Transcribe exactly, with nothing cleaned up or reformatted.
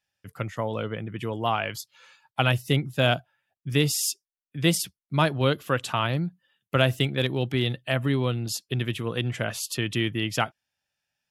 control over individual lives. And I think that this this might work for a time, but I think that it will be in everyone's individual interest to do the exact